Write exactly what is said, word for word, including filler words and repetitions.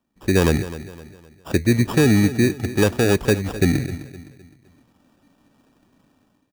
C'est d'un ami. Cette déduction est limitée et peut la faire auprès du disponible.